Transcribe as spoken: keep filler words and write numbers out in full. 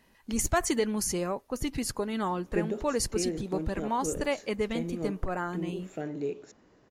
Gli spazi del museo costituiscono inoltre un polo espositivo per mostre ed eventi temporanei.